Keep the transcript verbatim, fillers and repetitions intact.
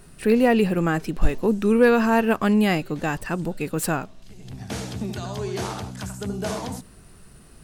अस्ट्रेलियालीहरूमाथि भएको दुर्व्यवहार र अन्यायको गाथा बोकेको छ।